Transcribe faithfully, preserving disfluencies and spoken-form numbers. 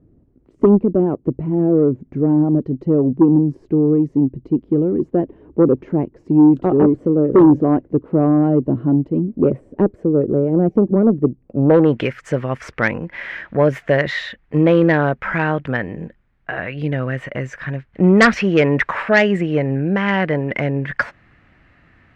think about the power of drama to tell women's stories in particular? Is that what attracts you to oh, absolutely. Things like The Cry, The Hunting? Yes, absolutely. And I think one of the many gifts of Offspring was that Nina Proudman, uh, you know, as as kind of nutty and crazy and mad and, and